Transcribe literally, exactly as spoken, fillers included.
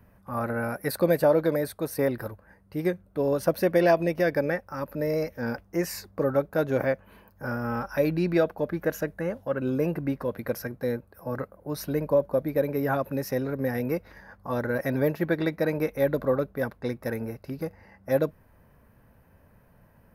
और इसको मैं चाह रहा हूँ कि मैं इसको सेल करूँ, ठीक है। तो सबसे पहले आपने क्या करना है, आपने इस प्रोडक्ट का जो है आईडी भी आप कॉपी कर सकते हैं और लिंक भी कॉपी कर सकते हैं। और उस लिंक को आप कॉपी करेंगे, यहाँ अपने सेलर में आएंगे और इन्वेंट्री पे क्लिक करेंगे, ऐड प्रोडक्ट पे आप क्लिक करेंगे, ठीक है। ऐड